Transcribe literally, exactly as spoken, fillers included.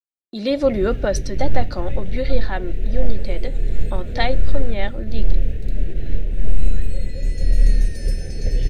Il évolue au poste d'attaquant au Buriram United en Thai Premier League.